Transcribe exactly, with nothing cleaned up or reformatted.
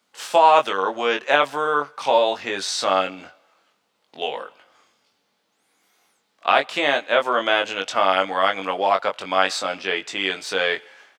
father would ever call his son Lord. I can't ever imagine a time where I'm going to walk up to my son J T and say,